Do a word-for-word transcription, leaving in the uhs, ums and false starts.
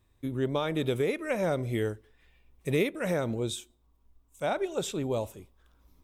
reminded of Abraham here, and Abraham was fabulously wealthy.